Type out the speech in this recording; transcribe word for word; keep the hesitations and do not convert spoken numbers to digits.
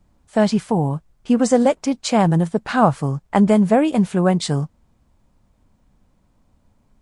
thirty-four. He was elected chairman of the powerful and then very influential